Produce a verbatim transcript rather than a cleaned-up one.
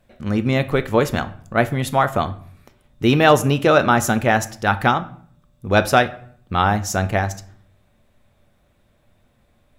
and leave me a quick voicemail right from your smartphone. The email is nico at my suncast dot com. The website, my suncast